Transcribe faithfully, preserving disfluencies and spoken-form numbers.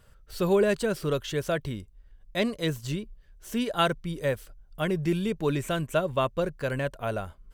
सोहळ्याच्या सुरक्षेसाठी NSG., CRPF. आणि दिल्ली पोलिसांचा वापर करण्यात आला.